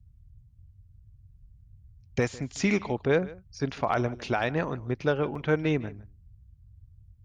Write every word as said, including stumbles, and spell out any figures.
Dessen Zielgruppe sind vor allem kleine und mittlere Unternehmen.